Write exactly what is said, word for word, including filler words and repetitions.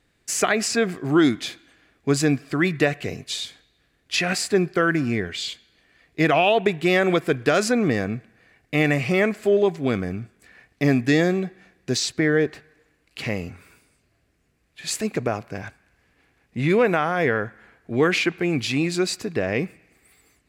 decisive root was in three decades, just in thirty years. It all began with a dozen men and a handful of women, and then the Spirit came. Just think about that. You and I are worshiping Jesus today,